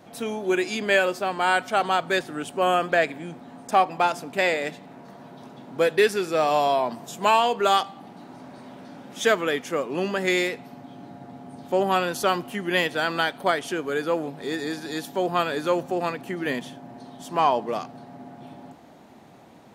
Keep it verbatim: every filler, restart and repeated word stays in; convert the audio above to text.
to with an email or something, I'll try my best to respond back if you talking about some cash. But this is a um, small block Chevrolet truck, Luma head, four hundred and something cubic inch. I'm not quite sure, but it's over. It's, it's four hundred. It's over four hundred cubic inch, small block.